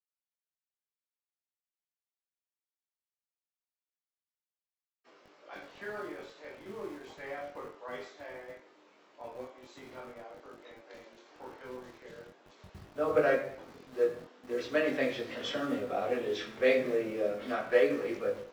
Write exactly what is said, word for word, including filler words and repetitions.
I'm curious, have you or your staff put a price tag on what you see coming out of her campaign for Hillary Care? No, but I, the, there's many things that concern me about it. It's vaguely, uh, not vaguely, but